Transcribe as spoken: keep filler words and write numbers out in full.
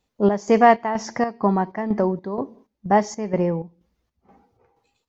La seva tasca com a cantautor va ser breu.